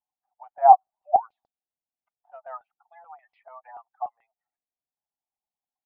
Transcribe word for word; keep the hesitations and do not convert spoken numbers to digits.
without force. So there was clearly a showdown coming.